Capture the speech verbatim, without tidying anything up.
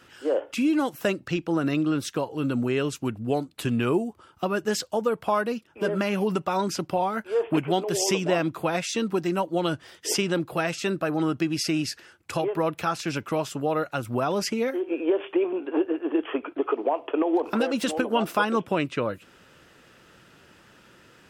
Yeah. Do you not think people in England, Scotland and Wales would want to know about this other party that yes. may hold the balance of power? Yes, would want to see them questioned? Would they not want to yes. see them questioned by one of the B B C's top yes. broadcasters across the water as well as here? Yes, Stephen, they could want to know. And let me just put one final point, George.